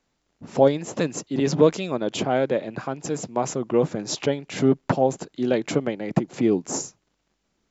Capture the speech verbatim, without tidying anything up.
For instance, it is working on a trial that enhances muscle growth and strength through pulsed electromagnetic fields.